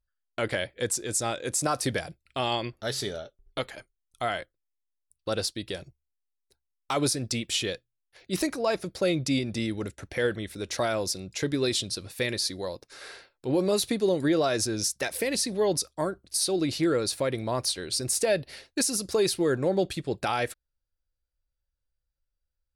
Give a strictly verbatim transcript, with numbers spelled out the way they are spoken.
Okay, it's it's not it's not too bad. Um, I see that. Okay, all right. Let us begin. I was in deep shit. You think a life of playing D and D would have prepared me for the trials and tribulations of a fantasy world. But what most people don't realize is that fantasy worlds aren't solely heroes fighting monsters. Instead, this is a place where normal people die